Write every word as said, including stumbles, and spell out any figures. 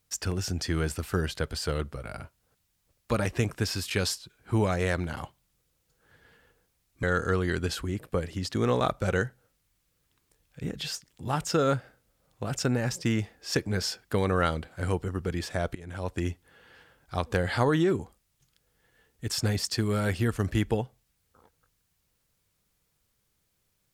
to listen to as the first episode, but uh, but I think this is just who I am now. There earlier this week, but he's doing a lot better. Yeah, just lots of lots of nasty sickness going around. I hope everybody's happy and healthy out there. How are you? It's nice to uh, hear from people.